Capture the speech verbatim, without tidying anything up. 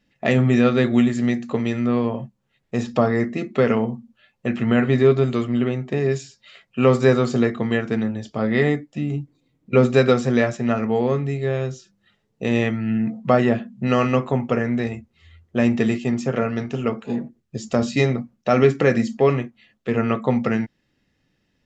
Hay un video de Will Smith comiendo espagueti, pero el primer video del dos mil veinte es los dedos se le convierten en espagueti, los dedos se le hacen albóndigas, em, vaya, no no comprende la inteligencia realmente lo que está haciendo. Tal vez predispone, pero no comprende.